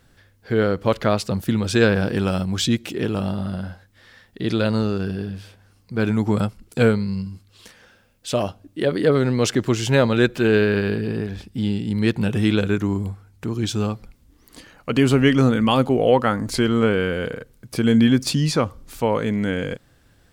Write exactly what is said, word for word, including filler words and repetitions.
høre podcast om film og serier, eller musik, eller et eller andet, øh, hvad det nu kunne være. Øhm, så jeg, jeg vil måske positionere mig lidt øh, i, i midten af det hele af det, du, du ridsede op. Og det er jo så i virkeligheden en meget god overgang til, øh, til en lille teaser for en, øh,